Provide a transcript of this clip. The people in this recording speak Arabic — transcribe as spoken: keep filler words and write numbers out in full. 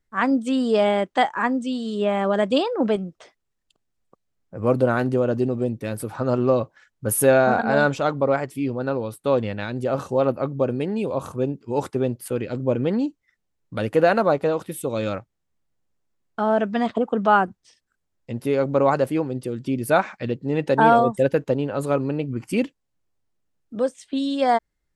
عندي آه، ت... عندي آه، ولدين وبنت. برضه انا عندي ولدين وبنت، يعني سبحان الله. بس آه، سبحان انا الله. مش اكبر واحد فيهم، انا الوسطاني، يعني عندي اخ ولد اكبر مني، واخ بنت واخت بنت سوري اكبر مني. بعد كده انا، بعد كده اختي الصغيره. اه، ربنا يخليكم لبعض. انت اكبر واحده فيهم، انت قلتي لي صح؟ الاثنين التانيين او اه، الثلاثه التانيين اصغر منك بكتير. بص، في